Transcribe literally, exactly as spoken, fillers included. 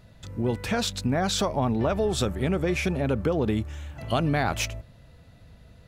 will test NASA on levels of innovation and ability unmatched.